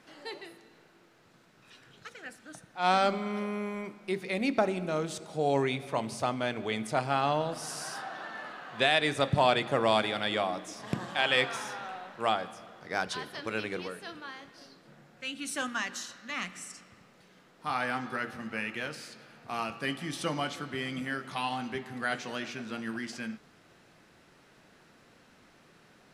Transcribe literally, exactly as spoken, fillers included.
I think that's this. Um, if anybody knows Corey from Summer and Winter House, that is a party karate on a yacht. Alex, right. I got you. Awesome. Put in a good word. Thank you so much. Thank you so much. Next. Hi, I'm Greg from Vegas. Uh, thank you so much for being here. Colin, big congratulations on your recent